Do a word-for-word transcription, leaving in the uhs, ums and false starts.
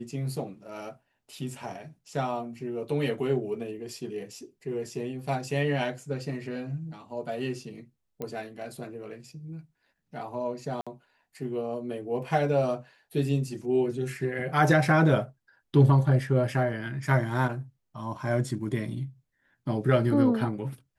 惊悚的题材，像这个东野圭吾那一个系列，这个嫌疑犯嫌疑人 X 的现身，然后白夜行，我想应该算这个类型的。然后像这个美国拍的最近几部就是阿加莎的《东方快车杀人杀人案》，然后还有几部电影啊，我不知道你有没有看过。